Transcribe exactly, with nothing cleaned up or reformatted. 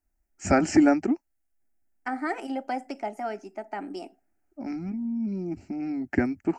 ¿Sal, cilantro? Ajá, y le puedes picar cebollita también. Mmm, qué antojo.